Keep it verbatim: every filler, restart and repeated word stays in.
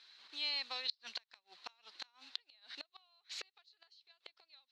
Nie, bo jestem taka uparta. Czy nie? No bo sobie patrzę na świat jako nie